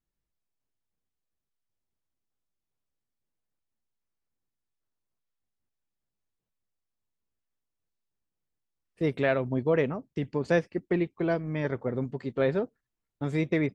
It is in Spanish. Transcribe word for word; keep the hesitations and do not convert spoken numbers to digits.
Sí, claro, muy gore, ¿no? Tipo, ¿sabes qué película me recuerda un poquito a eso? No sé si te viste